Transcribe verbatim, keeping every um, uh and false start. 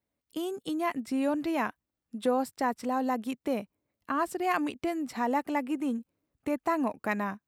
ᱤᱧ ᱤᱧᱟᱹᱜ ᱡᱤᱭᱚᱱ ᱨᱮᱭᱟᱜ ᱡᱚᱥ ᱪᱟᱪᱟᱞᱟᱣ ᱞᱟᱹᱜᱤᱫ ᱛᱮ ᱟᱸᱥ ᱨᱮᱭᱟᱜ ᱢᱤᱫᱴᱟᱝ ᱡᱷᱟᱞᱟᱠ ᱞᱟᱹᱜᱤᱫᱤᱧ ᱛᱮᱛᱟᱝᱼᱚᱜ ᱠᱟᱱᱟ ᱾